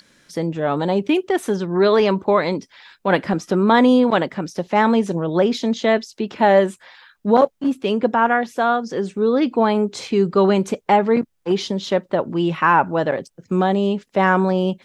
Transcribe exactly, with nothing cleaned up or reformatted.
syndrome. And I think this is really important when it comes to money, when it comes to families and relationships, because what we think about ourselves is really going to go into every relationship that we have, whether it's with money, family,